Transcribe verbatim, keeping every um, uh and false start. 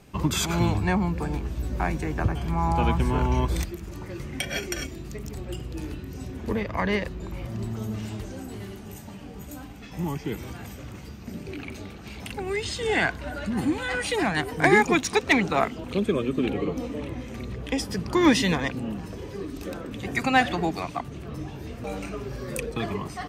にね、本当に。はい、じゃあいただきます。いただきます。これあれ。美味しい。美味しい。うん、美味しいんだね。えー、これ作ってみたい。感じの熟出てくる。え、すっごい美味しいんだね。うん、結局ナイフとフォークなんだ。いただきます。